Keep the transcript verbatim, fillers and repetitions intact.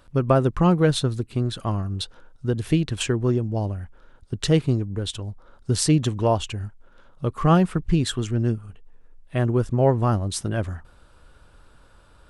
But by the progress of the king's arms, the defeat of Sir William Waller, the taking of Bristol, the siege of Gloucester, a cry for peace was renewed, and with more violence than ever.